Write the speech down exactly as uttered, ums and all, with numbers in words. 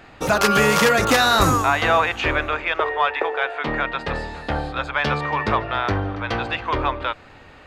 Suddenly, here I come. Ah, yo, Itchy, wenn du hier nochmal die Hook einfügen könntest, das, also wenn das cool kommt, ne? Wenn das nicht cool kommt, dann...